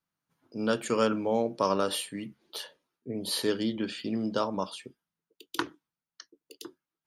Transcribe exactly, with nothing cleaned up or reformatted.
Naturellement par la suite une série de films d'arts martiaux.